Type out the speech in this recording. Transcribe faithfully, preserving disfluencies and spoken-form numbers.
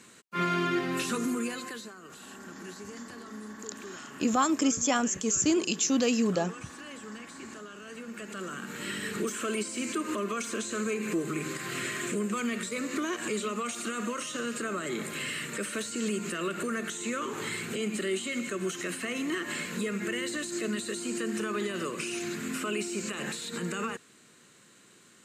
Иван Крестьянский сын и чудо Юда. Us felicito pel vostre servei públic. Un bon exemple és la vostra borsa de treball, que facilita la connexió entre gent que busca feina i empreses que necessiten treballadors. Felicitats. Endavant.